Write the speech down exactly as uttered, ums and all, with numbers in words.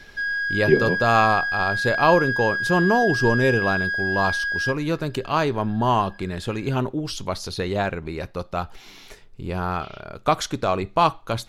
Ja tota, se aurinko, se on nousu on erilainen kuin lasku. Se oli jotenkin aivan maaginen. Se oli ihan usvassa se järvi. Ja, tota, ja kaksikymmentä oli pakkasta,